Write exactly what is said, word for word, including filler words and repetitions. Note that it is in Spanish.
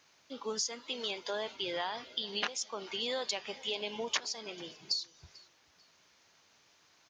ningún sentimiento de piedad y vive escondido ya que tiene muchos enemigos.